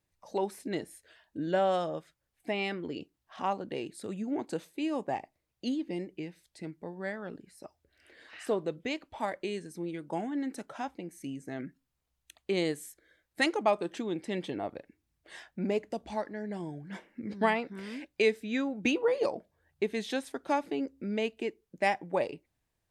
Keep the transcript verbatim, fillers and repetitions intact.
closeness, love, family, holiday. So you want to feel that, even if temporarily so. So the big part is, is when you're going into cuffing season, is think about the true intention of it. Make the partner known, right? Mm-hmm. If you be real, if it's just for cuffing, make it that way.